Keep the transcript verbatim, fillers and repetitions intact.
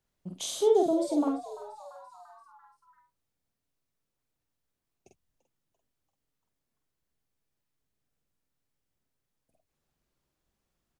吃的东西吗？